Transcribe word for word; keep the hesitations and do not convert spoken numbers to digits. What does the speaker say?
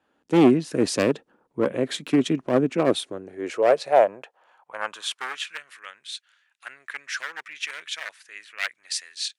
These, they said, were executed by the draftsman whose right hand, when under spiritual influence, uncontrollably jerks off these likenesses.